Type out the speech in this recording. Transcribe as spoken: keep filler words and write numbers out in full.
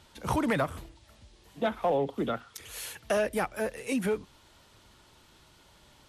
Goedemiddag. Ja, hallo, goeiedag. Uh, ja, uh, even...